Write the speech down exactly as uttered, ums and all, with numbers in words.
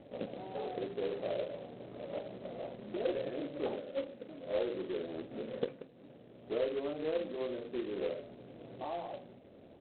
Good answer. Always a good answer. Well, you want to go ahead and go and figure it out.